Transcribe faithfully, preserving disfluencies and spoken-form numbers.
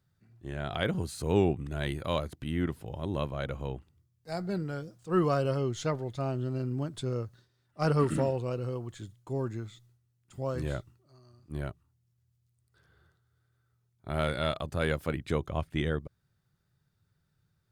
Yeah, Idaho's so nice. Oh, it's beautiful. I love Idaho. I've been uh, through Idaho several times, and then went to Idaho Falls, Idaho, which is gorgeous, twice. Yeah, uh, yeah. Uh, I'll tell you a funny joke off the air.